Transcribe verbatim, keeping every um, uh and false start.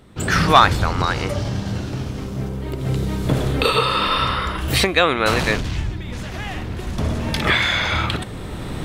Christ almighty. This isn't going well, is it?